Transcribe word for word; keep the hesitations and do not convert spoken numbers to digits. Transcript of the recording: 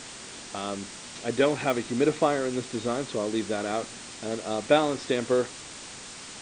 Um, I don't have a humidifier in this design, so I'll leave that out. And a balance damper